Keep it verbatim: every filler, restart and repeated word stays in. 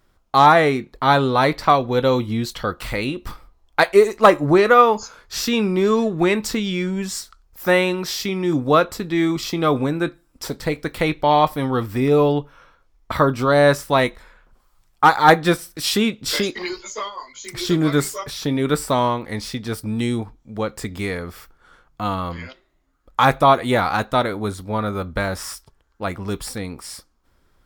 I I liked how Widow used her cape. I it, like Widow, she knew when to use things. She knew what to do. She knew when to, to take the cape off and reveal her dress. Like I, I just she she, she knew the song. She knew, she, the knew the song. she knew the song, and she just knew what to give. Um, yeah. I thought, yeah, I thought it was one of the best like lip syncs